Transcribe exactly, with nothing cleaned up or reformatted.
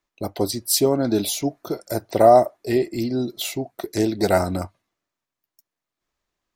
La posizione del suk è tra e il suk e il grana.